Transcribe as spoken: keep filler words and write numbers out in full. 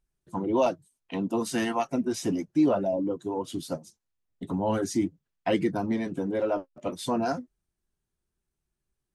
igual. Entonces es bastante selectiva la, lo que vos usás. Y como vos decís, hay que también entender a la persona